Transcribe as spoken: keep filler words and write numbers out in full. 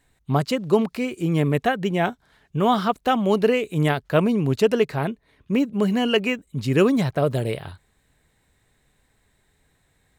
ᱢᱟᱪᱮᱫ ᱜᱚᱢᱠᱮ ᱤᱧᱮ ᱢᱮᱛᱟᱫᱤᱧᱟᱹ ᱱᱚᱶᱟ ᱦᱟᱯᱛᱟ ᱢᱩᱫᱨᱮ ᱤᱧᱟᱹᱜ ᱠᱟᱹᱢᱤᱧ ᱢᱩᱪᱟᱹᱫ ᱞᱮᱠᱷᱟᱱ ᱢᱤᱫ ᱢᱟᱹᱱᱦᱟᱹ ᱞᱟᱹᱜᱤᱫ ᱡᱤᱨᱟᱹᱣ ᱤᱧ ᱦᱟᱛᱟᱣ ᱫᱟᱲᱮᱭᱟᱜᱼᱟ ᱾